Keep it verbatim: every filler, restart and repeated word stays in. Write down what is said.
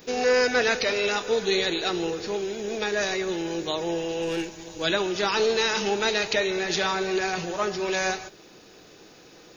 إنا ملكا لقضي الأمر ثم لا ينظرون ولو جعلناه ملكا لجعلناه رجلا